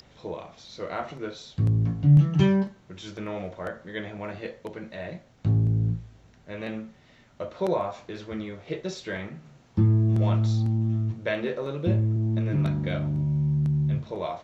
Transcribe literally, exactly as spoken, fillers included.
pull-offs. So after this, which is the normal part, you're going to want to hit open A. And then a pull-off is when you hit the string once, bend it a little bit, and then let go, and pull off.